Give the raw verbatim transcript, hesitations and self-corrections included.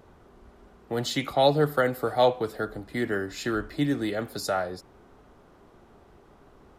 When she called her friend for help with her computer, she repeatedly emphasized,